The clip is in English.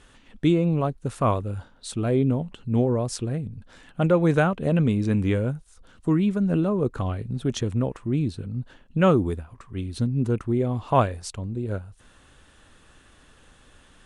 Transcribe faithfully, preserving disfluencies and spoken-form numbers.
being like the Father, slay not, nor are slain, and are without enemies in the earth, for even the lower kinds, which have not reason, know without reason that we are highest on the earth.